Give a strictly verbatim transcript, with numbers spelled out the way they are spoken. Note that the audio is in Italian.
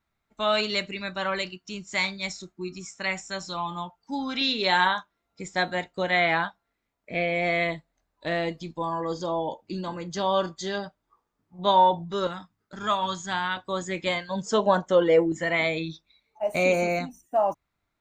Poi le prime parole che ti insegna e su cui ti stressa sono Corea, che sta per Corea, e, eh, tipo, non lo so, il nome George, Bob, Rosa, cose che non so quanto le userei. Eh sì, sì, E sì, so.